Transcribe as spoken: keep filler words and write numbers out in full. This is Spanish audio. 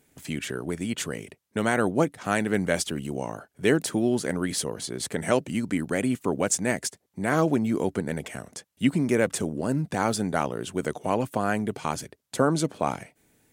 future with E-Trade. No matter what kind of investor you are, their tools and resources can help you be ready for what's next. Now when you open an account, you can get up to one thousand dollars with a qualifying deposit. Terms apply.